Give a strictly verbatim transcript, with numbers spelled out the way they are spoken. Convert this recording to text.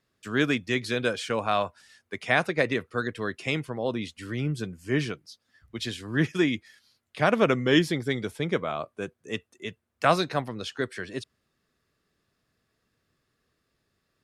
really digs into show how the Catholic idea of purgatory came from all these dreams and visions, which is really kind of an amazing thing to think about, that it, it doesn't come from the scriptures. It's